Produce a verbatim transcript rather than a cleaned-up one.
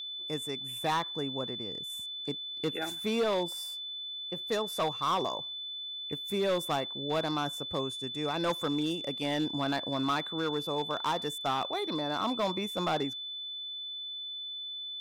is exactly what it is. It it yeah. feels it feels so hollow. It feels like, what am I supposed to do? I know for me, again, when I when my career was over, I just thought, wait a minute, I'm going to be somebody's